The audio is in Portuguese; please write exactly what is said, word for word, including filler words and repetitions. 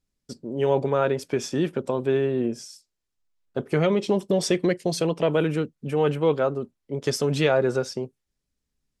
em alguma área em específica, talvez. É porque eu realmente não, não sei como é que funciona o trabalho de, de um advogado em questão de áreas assim.